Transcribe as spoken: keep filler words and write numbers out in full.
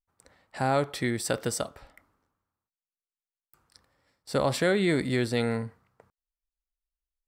how to set this up. So I'll show you using